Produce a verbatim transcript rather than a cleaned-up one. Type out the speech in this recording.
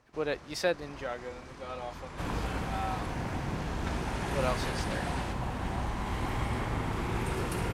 What it, you said Ninjago and we got off on um, what else is there?